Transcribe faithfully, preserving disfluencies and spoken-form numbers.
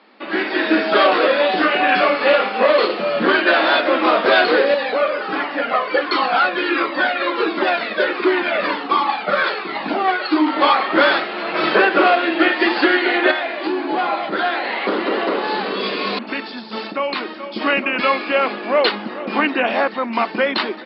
Stranded on death row, Brenda having my baby.